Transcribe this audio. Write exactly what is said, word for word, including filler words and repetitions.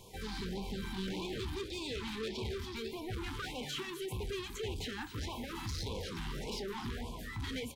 Chooses to be a teacher, and it's